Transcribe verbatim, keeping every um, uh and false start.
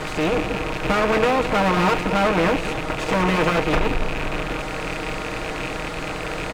Power windows, power locks, power mirrors, same as R P.